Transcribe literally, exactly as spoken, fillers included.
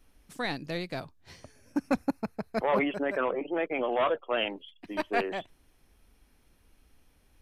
friend. There you go. Well, he's making he's making a lot of claims these days.